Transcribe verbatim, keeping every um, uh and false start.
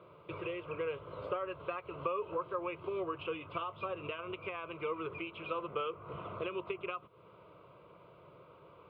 Today is we're going to start at the back of the boat, work our way forward, show you topside and down in the cabin, go over the features of the boat, and then we'll take it out.